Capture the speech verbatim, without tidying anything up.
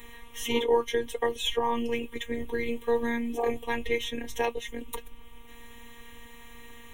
Seed orchards are the strong link between breeding programs and plantation establishment.